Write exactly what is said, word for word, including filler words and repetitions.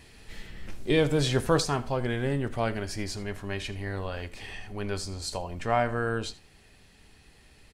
If this is your first time plugging it in, you're probably going to see some information here like Windows is installing drivers.